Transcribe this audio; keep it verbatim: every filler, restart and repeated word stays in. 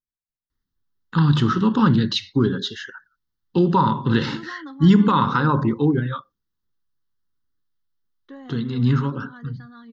啊，九十多镑也挺贵的，其实欧镑哦不对，英镑的话，英镑还要比欧元要。对，对，您您说吧，九十多的话就嗯。相当于